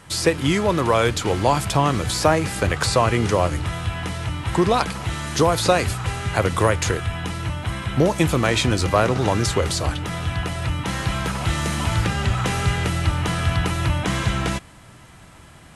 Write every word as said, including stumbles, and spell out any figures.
set you on the road to a lifetime of safe and exciting driving. Good luck, drive safe, have a great trip. More information is available on this website.